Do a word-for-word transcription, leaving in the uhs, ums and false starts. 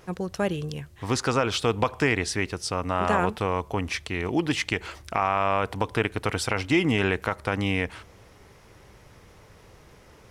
оплодотворения. Вы сказали, что это бактерии светятся на да. вот кончике удочки, а это бактерии, которые с рождения или как-то они...